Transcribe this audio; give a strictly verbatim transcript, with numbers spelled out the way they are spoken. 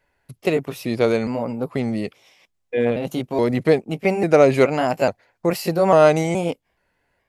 tutte le possibilità del mondo, quindi eh, tipo dipen- dipende dalla giornata. Forse domani